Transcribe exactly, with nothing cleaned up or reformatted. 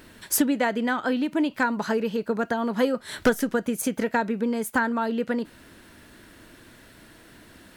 सुविधा दिन अहिले पनि काम भइरहेको बताउनुभयो। पशुपति क्षेत्रका विभिन्न स्थानमा अहिले पनि